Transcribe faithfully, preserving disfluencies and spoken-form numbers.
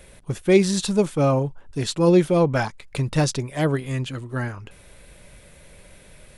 With faces to the foe, they slowly fell back, contesting every inch of ground.